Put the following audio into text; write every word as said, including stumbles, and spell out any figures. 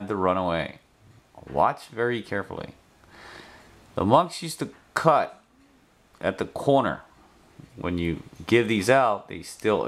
The runaway. Watch very carefully. The monks used to cut at the corner. When you give these out, they still